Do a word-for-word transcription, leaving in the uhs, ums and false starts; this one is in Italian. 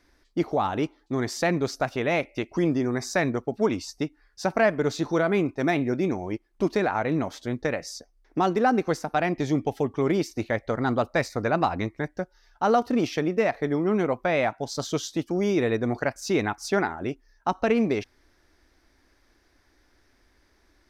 i quali, non essendo stati eletti e quindi non essendo populisti, saprebbero sicuramente meglio di noi tutelare il nostro interesse. Ma al di là di questa parentesi un po' folcloristica e tornando al testo della Wagenknecht, all'autrice l'idea che l'Unione Europea possa sostituire le democrazie nazionali appare invece